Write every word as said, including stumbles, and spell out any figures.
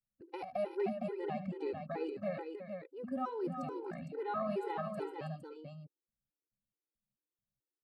everything that I could do right there. You could always do more. You could always have something.